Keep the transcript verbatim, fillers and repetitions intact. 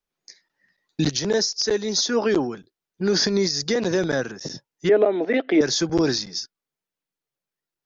Leǧnas ttalin s uɣiwel, nutni zgan d amerret, yal amḍiq yers uburziz.